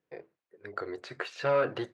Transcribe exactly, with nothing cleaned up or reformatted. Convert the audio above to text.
え、なんかめちゃくちゃ立